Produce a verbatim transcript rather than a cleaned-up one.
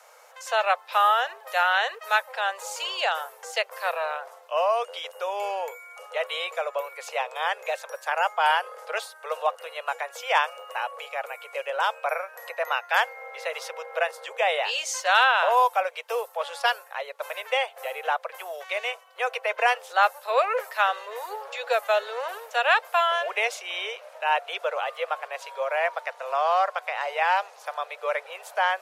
sarapan dan makan siang sekarang. Oh gitu. Jadi kalau bangun kesiangan gak sempet sarapan, terus belum waktunya makan siang, tapi karena kita udah lapar, kita makan, bisa disebut brunch juga ya? Bisa. Oh kalau gitu, Po Susan, ayo temenin deh. Jadi lapar juga nih. Yuk kita brunch. Lapar? Kamu juga belum sarapan? Udah sih. Tadi baru aja makan nasi goreng, pakai telur, pakai ayam, sama mie goreng instan.